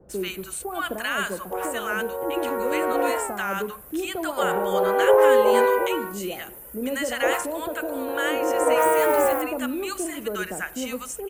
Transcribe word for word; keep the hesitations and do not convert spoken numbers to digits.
feitos com atraso ou parcelado em que o governo do estado quita o abono natalino em dia. Minas Gerais conta com mais de seiscentos e trinta mil servidores ativos